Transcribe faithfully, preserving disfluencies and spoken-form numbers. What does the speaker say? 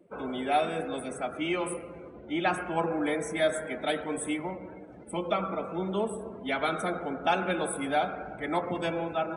Oportunidades, los desafíos y las turbulencias que trae consigo son tan profundos y avanzan con tal velocidad que no podemos darnos